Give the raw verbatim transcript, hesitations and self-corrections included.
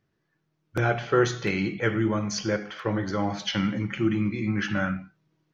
That first day everyone slept from exhaustion, including the Englishman.